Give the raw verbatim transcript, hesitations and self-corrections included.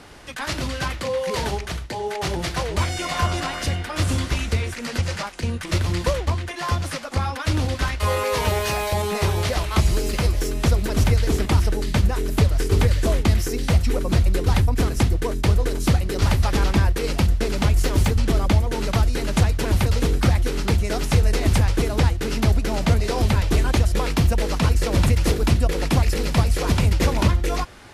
You can do like oh, oh, oh. Rock your body like check one, two, three days. In the nigga got into the groove. Pump it loud so the crowd and move like oh, oh. Now, yo, I'm really the illest. So much skill it's impossible not to feel us. The realest M C that you ever met in your life. I'm trying to see your work with a little sweat in your life. I got an idea, and it might sound silly, but I wanna roll your body in a tight round Philly. Crack it, lick it up, seal it airtight, get a light, cause you know we gon' burn it all night. And I just might double the ice on titties, so if you double the price, we advice right in. Come on.